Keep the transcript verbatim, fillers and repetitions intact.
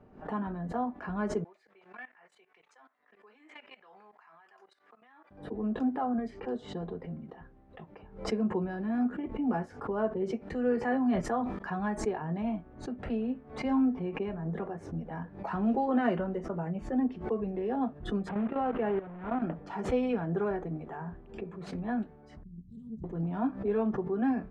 나타나면서 강아지 모습임을 알 수 있겠죠? 그리고 흰색이 너무 강하다고 싶으면 조금 톤 다운을 시켜주셔도 됩니다. 이렇게 지금 보면은 클리핑 마스크와 매직 툴을 사용해서 강아지 안에 숲이 투영되게 만들어 봤습니다. 광고나 이런 데서 많이 쓰는 기법인데요, 좀 정교하게 하려면 자세히 만들어야 됩니다. 이렇게 보시면 이런 부분이요, 이런 부분을